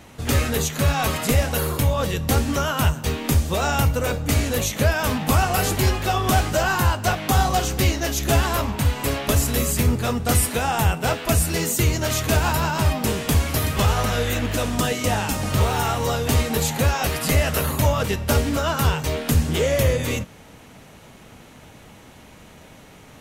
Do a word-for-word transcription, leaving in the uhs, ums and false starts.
Леночка где-то ходит одна по тропиночкам, по ложбинкам вода, да по ложбиночкам, по слезинкам тоска, да по слезиночкам. Половинка моя, половиночка где-то ходит одна, не видит.